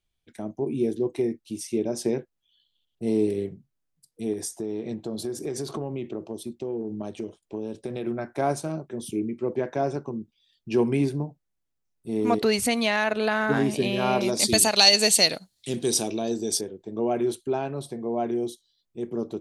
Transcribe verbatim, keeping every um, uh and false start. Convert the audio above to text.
el campo y es lo que quisiera hacer. Eh, este, entonces, ese es como mi propósito mayor, poder tener una casa, construir mi propia casa con yo mismo, Como eh, tú yo diseñarla, eh, diseñarla, sí, empezarla desde cero. empezarla desde cero. Tengo varios planos, tengo varios eh, prototipos